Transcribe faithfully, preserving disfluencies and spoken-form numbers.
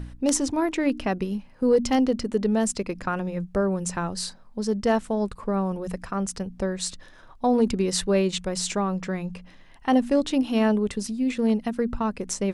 Missus Marjorie Kebby, who attended to the domestic economy of Berwin's house, was a deaf old crone with a constant thirst, only to be assuaged by strong drink, and a filching hand which was usually in every pocket save